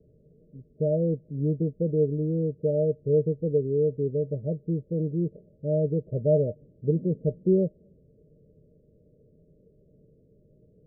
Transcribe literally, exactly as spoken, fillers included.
चाहे यूट्यूब पर देख लीजिए, चाहे फेसबुक पर देख लीजिए, ट्विटर पर, हर चीज़ पर उनकी जो खबर है बिल्कुल सत्य